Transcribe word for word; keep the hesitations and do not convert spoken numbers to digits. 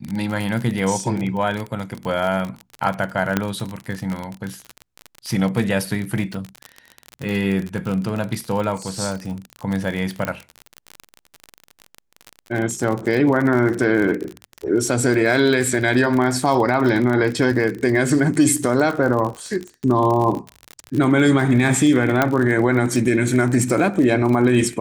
Me imagino que llevo Sí. conmigo algo con lo que pueda atacar al oso, porque si no, pues, si no, pues ya estoy frito. Eh, de pronto una pistola o cosas así. Comenzaría a disparar. Este, ok, bueno, te- o sea, sería el escenario más favorable, ¿no? El hecho de que tengas una pistola, pero no, no me lo imaginé así, ¿verdad? Porque, bueno, si tienes una pistola, pues ya nomás le disparas.